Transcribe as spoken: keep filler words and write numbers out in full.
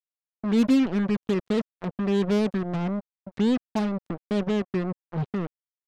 Leading indicators of labor demand, based on behavior brings ahead.